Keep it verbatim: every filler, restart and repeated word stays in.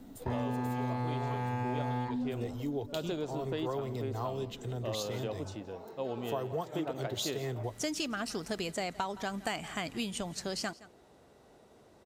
that you will keep on growing in knowledge and understanding. For I want you to understand what. 真迹麻薯特别在包装袋和运送车上